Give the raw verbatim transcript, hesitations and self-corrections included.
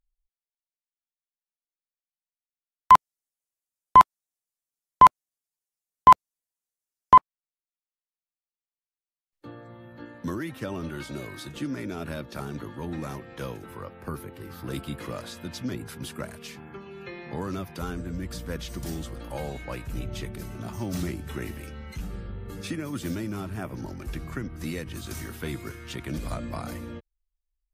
Marie Callender's knows that you may not have time to roll out dough for a perfectly flaky crust that's made from scratch, or enough time to mix vegetables with all white meat chicken in a homemade gravy. She knows you may not have a moment to crimp the edges of your favorite chicken pot pie.